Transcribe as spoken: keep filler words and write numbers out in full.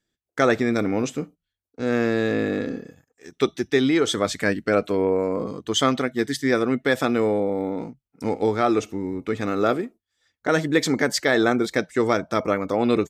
Καλά, εκεί δεν ήταν μόνος του. Ε, το, τε, τελείωσε βασικά εκεί πέρα το, το soundtrack, γιατί στη διαδρομή πέθανε ο, ο, ο Γάλλος που το είχε αναλάβει. Καλά, έχει μπλέξει με κάτι Skylanders, κάτι πιο βαρυτά πράγματα. Honor of